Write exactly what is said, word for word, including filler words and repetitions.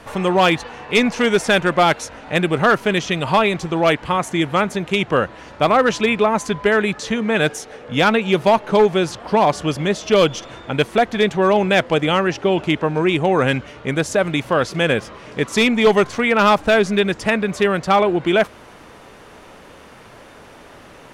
from the right in through the centre backs, ended with her finishing high into the right past the advancing keeper. That Irish lead lasted barely two minutes. Jana Javokova's cross was misjudged and deflected into her own net by the Irish goalkeeper Marie Horahan in the seventy-first minute. It seemed the over three and a half thousand in attendance here in Tallaght would be left